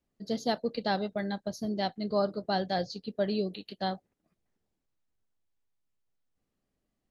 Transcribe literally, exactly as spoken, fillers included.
जैसे आपको किताबें पढ़ना पसंद है, आपने गौर गोपाल दास जी की पढ़ी होगी किताब।